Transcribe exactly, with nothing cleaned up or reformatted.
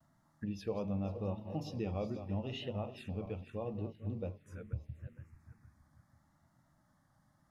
lui sera d'un apport considérable et enrichira son répertoire de nubat.